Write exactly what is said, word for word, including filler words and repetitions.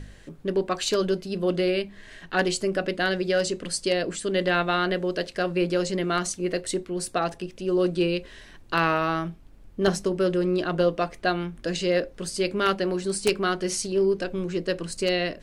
Nebo pak šel do té vody a když ten kapitán viděl, že prostě už to nedává, nebo taťka věděl, že nemá síly, tak připlul zpátky k té lodi a nastoupil do ní a byl pak tam. Takže prostě jak máte možnosti, jak máte sílu, tak můžete prostě